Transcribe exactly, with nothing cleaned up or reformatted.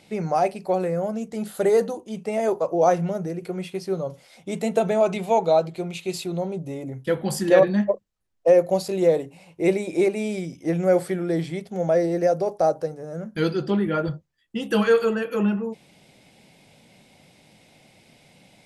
Tem Mike Corleone, tem Fredo e tem a, a irmã dele, que eu me esqueci o nome. E tem também o advogado, que eu me esqueci o nome dele. Que é o Que é Consigliere, o, né? é, o Consigliere. Ele, ele, ele não é o filho legítimo, mas ele é adotado, tá entendendo? Eu, eu tô ligado. Então, eu, eu, le- eu lembro